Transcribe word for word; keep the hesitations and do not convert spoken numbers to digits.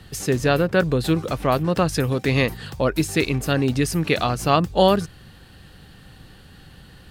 इससे ज्यादातर बुजुर्ग अफराद मुतासिर होते हैं और इससे इंसानी जिस्म के आसाब और